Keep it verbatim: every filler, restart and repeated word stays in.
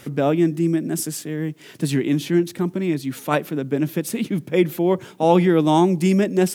rebellion deem it necessary? Does your insurance company, as you fight for the benefits that you've paid for all year long, deem it necessary?